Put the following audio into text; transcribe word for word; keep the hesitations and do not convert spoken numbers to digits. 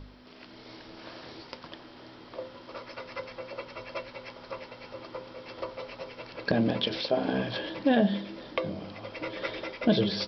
Got a match of five. Eh, oh well. Might as well just